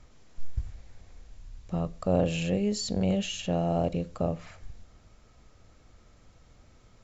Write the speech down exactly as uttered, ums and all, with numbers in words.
покажи смешариков